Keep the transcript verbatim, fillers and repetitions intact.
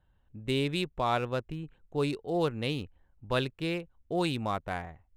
देवी पार्वती कोई होर नेईं बल्के होई माता ऐ।